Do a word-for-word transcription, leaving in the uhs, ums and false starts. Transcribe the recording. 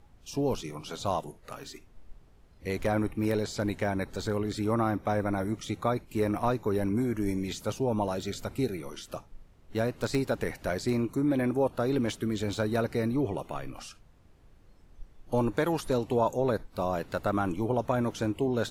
suosion se saavuttaisi. Ei käynyt mielessänikään, että se olisi jonain päivänä yksi kaikkien aikojen myydyimmistä suomalaisista kirjoista, ja että siitä tehtäisiin kymmenen vuotta ilmestymisensä jälkeen juhlapainos. On perusteltua olettaa, että tämän juhlapainoksen tullessa